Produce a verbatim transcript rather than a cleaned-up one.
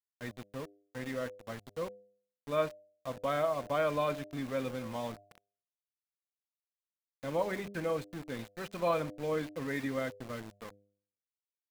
isotope, radioactive isotope, plus a, bio, a biologically relevant molecule. And what we need to know is two things. First of all, it employs a radioactive isotope.